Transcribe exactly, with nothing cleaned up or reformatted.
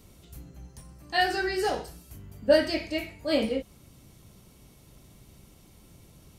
As a result, the Dik-Dik landed